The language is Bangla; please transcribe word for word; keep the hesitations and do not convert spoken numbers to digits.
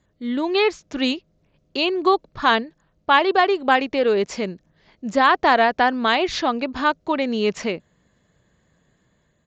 লুংয়ের স্ত্রী এনগোক ফান পারিবারিক বাড়িতে রয়েছেন, যা তারা তার মায়ের সঙ্গে ভাগ করে নিয়েছে।